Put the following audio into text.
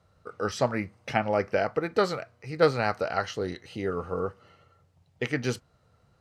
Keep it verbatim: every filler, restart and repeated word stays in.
or somebody kind of like that. But it doesn't. He doesn't have to actually he or her. It could just